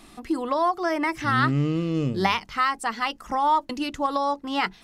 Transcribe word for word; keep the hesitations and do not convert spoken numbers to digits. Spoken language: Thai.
ผิวโลกเลยนะคะและถ้าจะให้ครอบพื้นที่ทั่วโลกเนี่ย